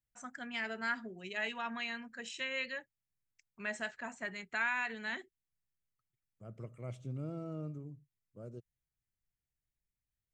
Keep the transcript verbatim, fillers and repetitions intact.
uma caminhada na rua. E aí o amanhã nunca chega, começa a ficar sedentário, né? Vai procrastinando, vai